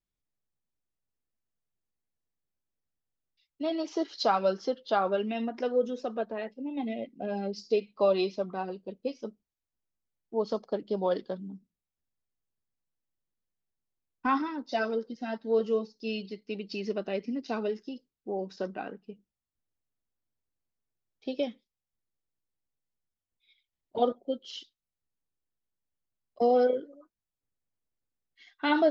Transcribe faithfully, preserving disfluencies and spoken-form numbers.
नहीं नहीं, सिर्फ चावल, सिर्फ चावल में मतलब वो जो सब बताया था ना मैंने, स्टिक और ये सब डाल करके सब, वो सब करके बॉईल करना। हाँ हाँ, चावल के साथ वो जो उसकी जितनी भी चीजें बताई थी ना चावल की, वो सब डाल के। ठीक है। और कुछ? और हाँ,